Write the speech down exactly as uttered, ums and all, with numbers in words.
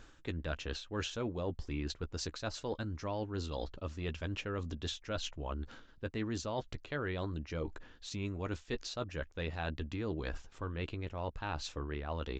and Duchess were so well pleased with the successful and droll result of the adventure of the Distressed One that they resolved to carry on the joke, seeing what a fit subject they had to deal with for making it all pass for reality.